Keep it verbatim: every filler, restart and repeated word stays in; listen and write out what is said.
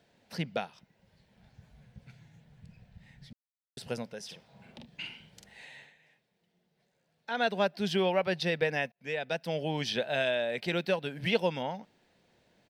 Trip bar. Présentation. À ma droite, toujours, Robert J. Bennett, à Bâton Rouge, euh, qui est l'auteur de huit romans.